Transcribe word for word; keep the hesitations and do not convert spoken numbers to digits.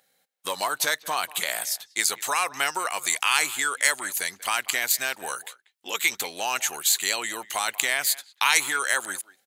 The Martech Podcast is a proud member of the I Hear Everything Podcast Network. Looking to launch or scale your podcast? I Hear Everything